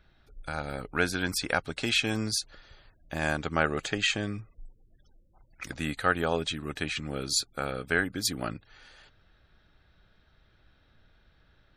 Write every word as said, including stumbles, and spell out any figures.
uh, residency applications and my rotation. The cardiology rotation was a very busy one.